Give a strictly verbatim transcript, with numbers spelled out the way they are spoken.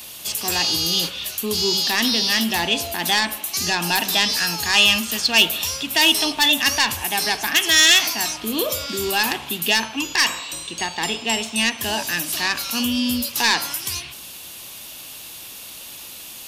sekolah ini. Hubungkan dengan garis pada gambar dan angka yang sesuai. Kita hitung paling atas. Ada berapa anak? Satu, dua, tiga, empat. Kita tarik garisnya ke angka empat.